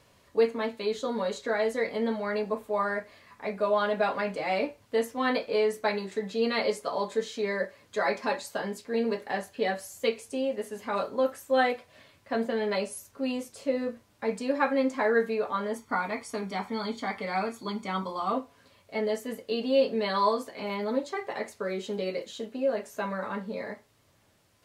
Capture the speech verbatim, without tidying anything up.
with my facial moisturizer in the morning before I go on about my day. This one is by Neutrogena. It's the Ultra Sheer Dry Touch Sunscreen with S P F sixty. This is how it looks like. Comes in a nice squeeze tube. I do have an entire review on this product, so definitely check it out. It's linked down below. And this is eighty-eight mils, and let me check the expiration date. It should be like somewhere on here.